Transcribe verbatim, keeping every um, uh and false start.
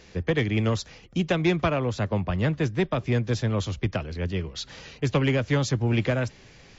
de peregrinos y también para los acompañantes de pacientes en los hospitales gallegos. Esta obligación se publicará